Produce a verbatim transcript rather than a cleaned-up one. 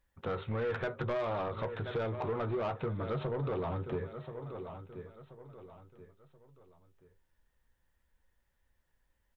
انت اسمه ايه، خدت بقى خبطة فيها الكورونا دي وقعدت من المدرسة برضه ولا عملت ايه؟